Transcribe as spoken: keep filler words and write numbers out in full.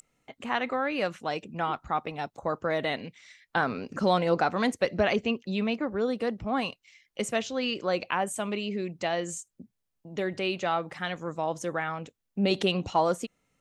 category of like not propping up corporate and um, colonial governments. But but I think you make a really good point, especially like as somebody who does their day job kind of revolves around making policy